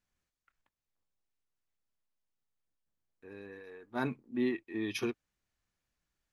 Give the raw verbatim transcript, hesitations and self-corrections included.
Ee, ben bir e, çocuk